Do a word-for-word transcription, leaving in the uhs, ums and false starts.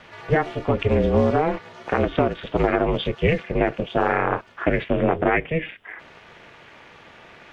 Γεια σου κόκκινη βούδα. Καλώς όρισες στο Μέγαρο Μουσικής, στην αίθουσα Χρήστος Λαμπράκης.